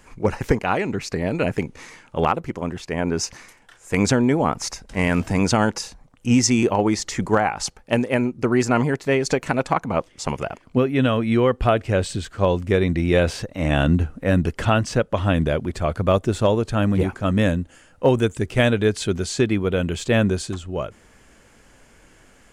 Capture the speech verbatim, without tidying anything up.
what I think I understand, and I think a lot of people understand, is things are nuanced and things aren't easy always to grasp. And and the reason I'm here today is to kind of talk about some of that. Well, you know, your podcast is called Getting to Yes and, and the concept behind that, we talk about this all the time when yeah. you come in. Oh, that the candidates or the city would understand this is what?